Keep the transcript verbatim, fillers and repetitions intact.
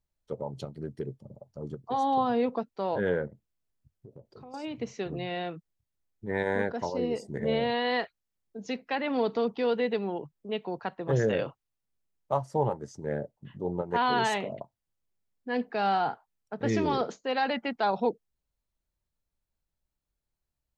とかもちゃんと出てるから大丈夫ですけど。ああ、よかった。ええー。かわいいですよね。うん、ねえ、かわいいですね。ねえ、実家でも東京ででも猫を飼ってましたよ。えー、あ、そうなんですね。どんな猫ですか？なんか、私も捨てられてたほ、